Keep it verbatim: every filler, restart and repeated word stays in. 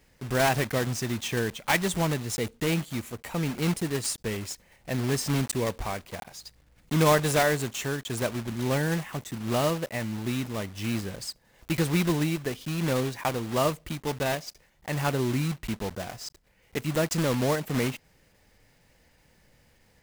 Brad at Garden City Church. I just wanted to say thank you for coming into this space and listening to our podcast. You know, our desire as a church is that we would learn how to love and lead like Jesus, because we believe that he knows how to love people best and how to lead people best. If you'd like to know more information,